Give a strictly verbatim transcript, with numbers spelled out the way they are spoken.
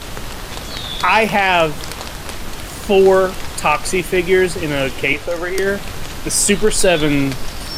I have four Toxie figures in a case over here. The Super seven